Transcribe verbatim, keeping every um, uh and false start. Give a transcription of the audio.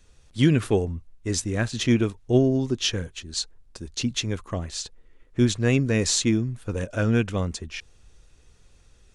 Uniform is the attitude of all the churches to the teaching of Christ, whose name they assume for their own advantage.